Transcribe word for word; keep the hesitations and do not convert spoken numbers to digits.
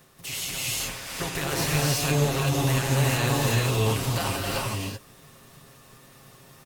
L'opération